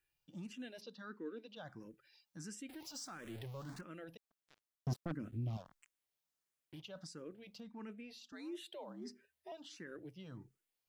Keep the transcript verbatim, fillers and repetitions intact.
Ancient and esoteric order of the Jackalope is a secret society devoted to unearthing forgotten knowledge. Each episode, we take one of these strange stories and share it with you.